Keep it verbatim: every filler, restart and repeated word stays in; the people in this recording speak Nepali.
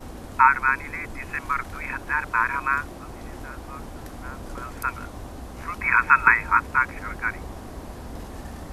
आडवाणीले डिसेम्बर दुई हजार बाह्रमा श्रुति हासनलाई हस्ताक्षर गरे।